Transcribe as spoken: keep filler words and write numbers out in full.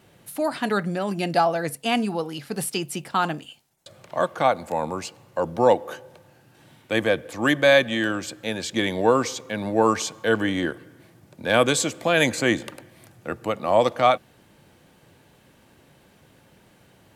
four hundred million dollars annually for the state's economy. Our cotton farmers are broke. They've had three bad years, and it's getting worse and worse every year. Now this is planting season. They're putting all the cotton